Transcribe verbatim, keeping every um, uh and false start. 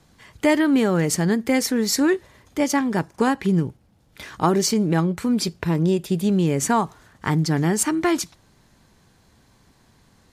때르미오에서는 때술술, 때장갑과 비누, 어르신 명품 지팡이 디디미에서 안전한 산발 지팡이,